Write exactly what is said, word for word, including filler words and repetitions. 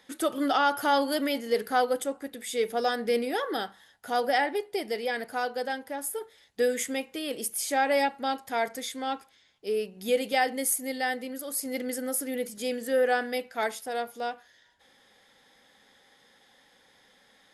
Bu toplumda aa kavga mı edilir? Kavga çok kötü bir şey falan deniyor ama kavga elbette edilir. Yani kavgadan kastım dövüşmek değil, istişare yapmak, tartışmak, e, yeri geldiğinde sinirlendiğimiz o sinirimizi nasıl yöneteceğimizi öğrenmek, karşı tarafla